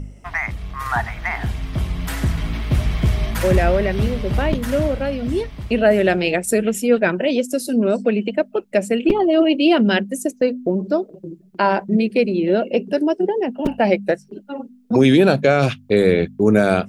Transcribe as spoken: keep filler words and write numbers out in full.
de Mala Idea. Hola, hola amigos de País Lobo, Radio Mía y Radio La Mega. Soy Rocío Cambra y esto es un nuevo Política Podcast. El día de hoy, día martes, estoy junto a mi querido Héctor Maturana. ¿Cómo estás, Héctor? Muy bien, acá eh, una